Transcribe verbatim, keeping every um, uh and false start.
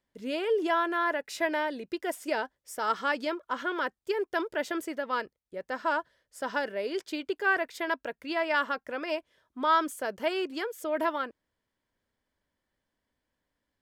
रेल्यानारक्षणलिपिकस्य साहाय्यम् अहम् अत्यन्तं प्रशंसितवान्, यतः सः रैल्-चीटिकारक्षणप्रक्रियायाः क्रमे मां सधैर्यं सोढवान्।